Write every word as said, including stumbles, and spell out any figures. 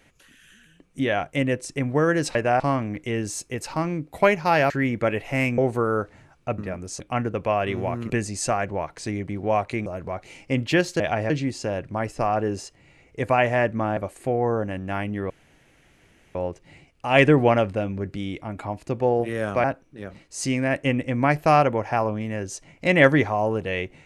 Yeah, and it's and where it is that hung is it's hung quite high up the tree, but it hangs over up down the under the body, mm-hmm. walking busy sidewalk. So you'd be walking sidewalk, and just I as you said, my thought is, if I had my I have a four and a nine year old, either one of them would be uncomfortable. Yeah, but yeah, seeing that, and and my thought about Halloween is, and every holiday,